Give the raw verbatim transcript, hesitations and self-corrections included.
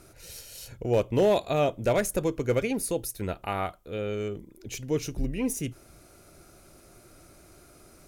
Вот, но а, давай с тобой поговорим, собственно, а э, чуть больше углубимся и